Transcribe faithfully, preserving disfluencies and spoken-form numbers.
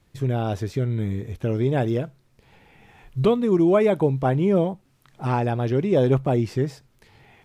Es una sesión eh, extraordinaria, donde Uruguay acompañó a la mayoría de los países